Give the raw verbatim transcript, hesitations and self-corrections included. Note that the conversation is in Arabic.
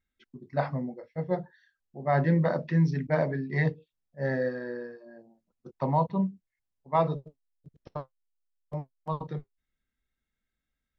شوربة لحمة مجففة. وبعدين بقى بتنزل بقى بالايه، آه بالطماطم. وبعد الطماطم